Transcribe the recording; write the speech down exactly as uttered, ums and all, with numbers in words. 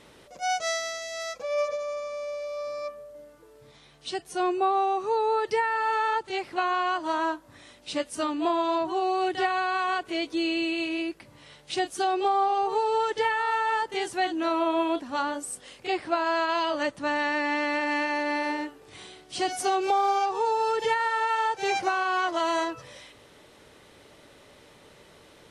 Vše, co mohu dát, je chvála, vše, co mohu dát, je dík. Vše, co mohu dát, je zvednout hlas ke chvále tvé. Vše, co mohu dát, je chvála,